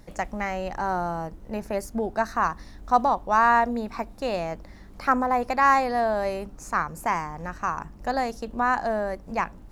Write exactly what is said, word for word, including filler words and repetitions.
จากในเอ่อใน Facebook อะค่ะเขาบอกว่ามีแพ็กเกจทำอะไรก็ได้เลยสามแสนนะคะก็เลยคิดว่าเอออยาก